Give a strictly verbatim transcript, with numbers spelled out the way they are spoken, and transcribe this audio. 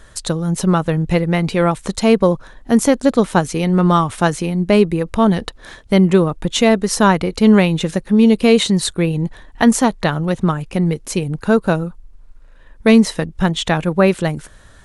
and some other impedimenta off the table, and set Little Fuzzy and Mamma Fuzzy and Baby upon it, then drew up a chair beside it in range of the communication screen, and sat down with Mike and Mitzi and Coco. Rainsford punched out a wavelength